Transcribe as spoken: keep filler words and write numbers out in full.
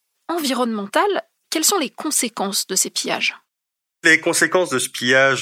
environnementale, quelles sont les conséquences de ces pillages ? Les conséquences de ce pillage